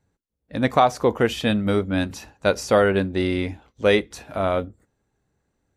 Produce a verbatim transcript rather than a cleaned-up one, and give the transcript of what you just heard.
In the classical Christian movement that started in the late uh,